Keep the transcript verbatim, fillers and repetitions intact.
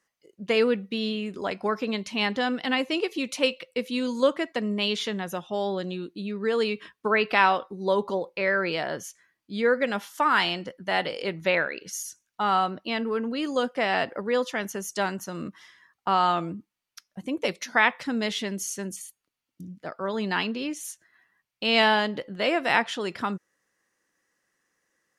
they would be like working in tandem. And I think if you take, if you look at the nation as a whole and you, you really break out local areas, you're going to find that it varies. Um, and when we look at, RealTrends has done some, um, I think they've tracked commissions since the early nineties, and they have actually come